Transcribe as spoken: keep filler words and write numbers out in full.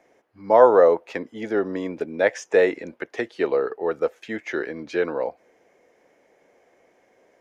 Morrow can either mean the next day in particular or the future in general.